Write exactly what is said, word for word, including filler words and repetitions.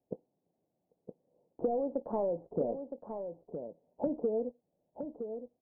Joe is a college kid. Joe is a college kid. Hey kid. Hey kid.